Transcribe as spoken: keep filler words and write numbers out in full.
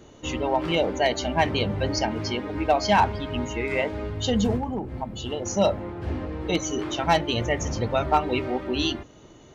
许多网友在陈汉典分享的节目预告下批评学员，甚至侮辱他们是垃圾。对此，陈汉典在自己的官方微博回应。